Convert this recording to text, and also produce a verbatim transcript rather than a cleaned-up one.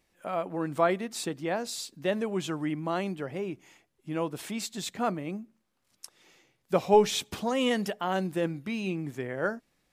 uh, were invited, said yes. Then there was a reminder, hey, you know, the feast is coming. The hosts planned on them being there.